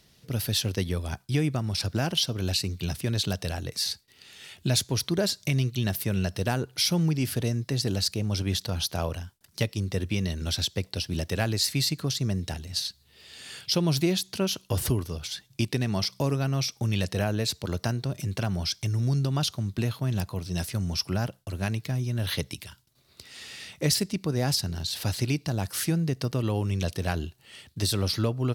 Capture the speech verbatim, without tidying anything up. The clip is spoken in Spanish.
Profesor de yoga, y hoy vamos a hablar sobre las inclinaciones laterales. Las posturas en inclinación lateral son muy diferentes de las que hemos visto hasta ahora, ya que intervienen los aspectos bilaterales físicos y mentales. Somos diestros o zurdos y tenemos órganos unilaterales, por lo tanto entramos en un mundo más complejo en la coordinación muscular, orgánica y energética. Este tipo de asanas facilita la acción de todo lo unilateral, desde los lóbulos